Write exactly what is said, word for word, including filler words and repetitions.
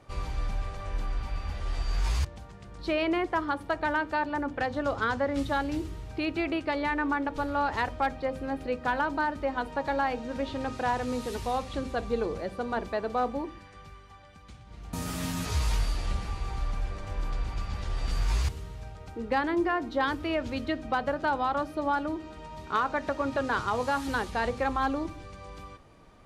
చేనేత హస్తకళాకారులను ప్రజలు ఆదరించాలి. టీటీడీ కళ్యాణ మండపంలో ఏర్పాటు చేసిన శ్రీ కళాభారతి హస్తకళా ఎగ్జిబిషన్ను ప్రారంభించిన కోఆప్షన్ సభ్యులు ఎస్ఎంఆర్ పెదబాబు. ఘనంగా జాతీయ విద్యుత్ భద్రతా వారోత్సవాలు, ఆకట్టుకుంటున్న అవగాహన కార్యక్రమాలు.